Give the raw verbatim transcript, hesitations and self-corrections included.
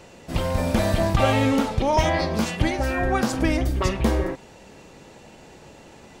Rain was pouring, the streets were spent.